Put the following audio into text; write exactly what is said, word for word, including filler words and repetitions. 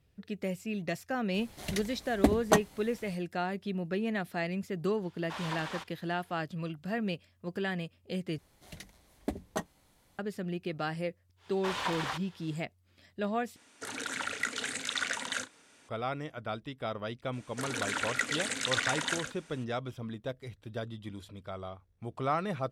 की तहसील डस्का में गुज़िश्ता रोज़ एक पुलिस एहलकार की मुबैना फायरिंग से दो वकला की हलाकत के खिलाफ आज मुल्क भर में वकला ने एहतजाज असम्बली के बाहर तोड़ फोड़ भी की है। लाहौर वकला ने अदालती कार्रवाई का मुकम्मल बाइकआउट किया और हाई कोर्ट से पंजाब असम्बली तक एहतजाजी जुलूस निकाला। वकला ने